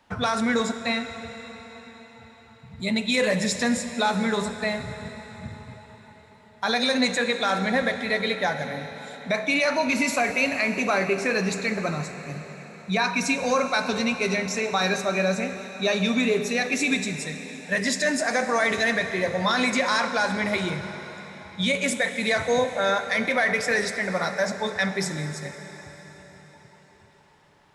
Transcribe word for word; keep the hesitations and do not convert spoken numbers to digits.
Plasmid हो सकते हैं, यानी कि ये रेजिस्टेंस प्लाज्मिड हो सकते हैं। अलग अलग नेचर के प्लाज्मिड है। बैक्टीरिया के लिए क्या कर रहे हैं, बैक्टीरिया को किसी सर्टेन एंटीबायोटिक से रेजिस्टेंट बना सकते हैं, या किसी और पैथोजेनिक एजेंट से, वायरस वगैरह से, या यूवी रेज से, या किसी भी चीज़ से रेजिस्टेंस अगर प्रोवाइड करें बैक्टीरिया को। मान लीजिए आर प्लाज्मिड है, ये ये इस बैक्टीरिया को एंटीबायोटिक से रेजिस्टेंट बनाता है, सपोज एम्पिसिलिन से।